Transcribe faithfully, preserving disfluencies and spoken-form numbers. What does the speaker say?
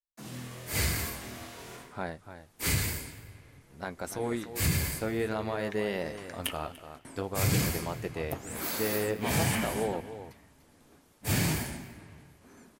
はい、なんかそういうそういう名前でなんか動画ゲームで待ってて、で、まあ、マスターを